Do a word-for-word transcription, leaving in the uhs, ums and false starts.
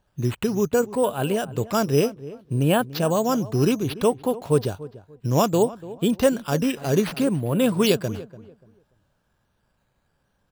ᱰᱤᱥᱴᱨᱤᱵᱤᱭᱩᱴᱟᱨ ᱠᱚ ᱟᱞᱮᱭᱟᱜ ᱫᱳᱠᱟᱱ ᱨᱮ ᱱᱮᱭᱟᱫ ᱪᱟᱵᱟᱣᱟᱱ ᱫᱩᱨᱤᱵ ᱥᱴᱚᱠ ᱠᱚ ᱠᱷᱚᱡᱟ ᱾ ᱱᱚᱶᱟ ᱫᱚ ᱤᱧ ᱴᱷᱮᱱ ᱟᱹᱰᱤ ᱟᱹᱲᱤᱥ ᱜᱮ ᱢᱚᱱᱮ ᱦᱩᱭ ᱟᱠᱟᱱᱟ ᱾